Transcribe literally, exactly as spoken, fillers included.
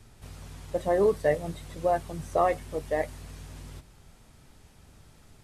But I also wanted to work on side projects.